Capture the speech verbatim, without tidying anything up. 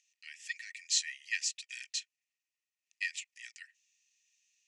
I think I can say yes to that, answered the other.